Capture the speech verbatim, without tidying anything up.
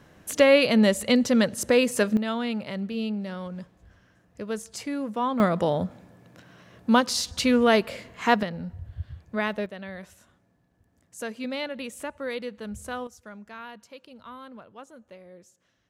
Stay in this intimate space of knowing and being known. It was too vulnerable, much too like heaven rather than earth. So humanity separated themselves from God, taking on what wasn't theirs